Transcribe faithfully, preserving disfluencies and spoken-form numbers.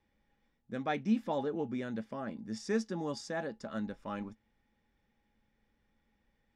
then by default it will be undefined. The system will set it to undefined with